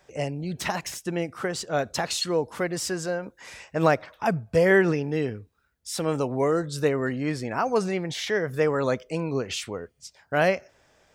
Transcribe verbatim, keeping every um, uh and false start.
and New Testament uh, textual criticism. And like, I barely knew some of the words they were using. I wasn't even sure if they were like English words, right?